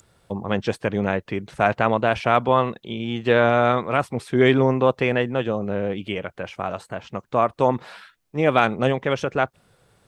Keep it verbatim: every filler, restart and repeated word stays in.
a Manchester United feltámadásában, így Rasmus Højlundot én egy nagyon ígéretes választásnak tartom. Nyilván nagyon keveset lát